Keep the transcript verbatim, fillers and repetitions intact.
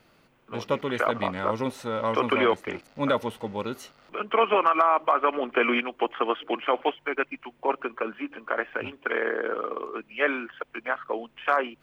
Deci totul este bine, au ajuns, au ajuns totul la e okay. Unde au fost coborâți? Într-o zonă la baza muntelui, nu pot să vă spun. Și au fost pregătit un cort încălzit în care să intre în el, să primească un ceai.